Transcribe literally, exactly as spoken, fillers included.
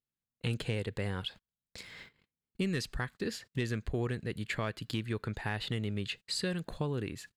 and cared about. In this practice, it is important that you try to give your compassionate image certain qualities